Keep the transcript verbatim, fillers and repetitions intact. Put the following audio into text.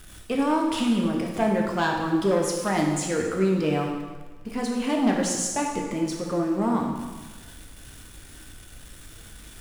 It all came like a thunderclap on Gil's friends here at Greendale, because we had never suspected things were going wrong.